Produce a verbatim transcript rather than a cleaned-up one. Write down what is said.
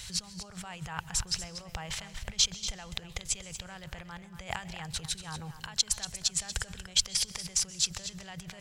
Zombor Vaida a spus la Europa F M președintele Autorității Electorale Permanente Adrian Țuțuianu. Acesta a precizat că primește sute de solicitări de la diverse